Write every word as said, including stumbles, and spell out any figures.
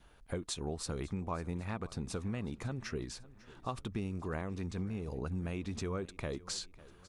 Oats are also eaten by the inhabitants of many countries, after being ground into meal and made into oat cakes.